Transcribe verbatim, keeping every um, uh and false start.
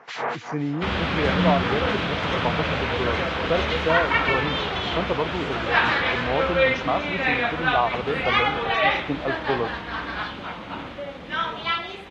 الصينيين ممكن يعملوا عربيات بتكلفك أربعتاشر ألف دولار، فرق سعر رهيب. فأنت برضه المواطن اللي مش معاه فلوس يشتري العربية ب أربعين خمسين ستين ألف دولار.